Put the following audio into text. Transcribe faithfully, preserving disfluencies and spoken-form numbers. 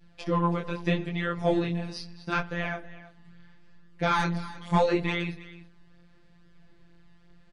Pure with a thin veneer of holiness. It's not that. God's holy days